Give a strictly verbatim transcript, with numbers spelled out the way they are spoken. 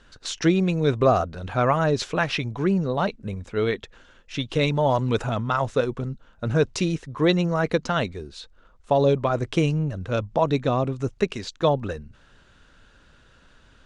streaming with blood and her eyes flashing green lightning through it, she came on with her mouth open and her teeth grinning like a tiger's, followed by the king and her bodyguard of the thickest goblin.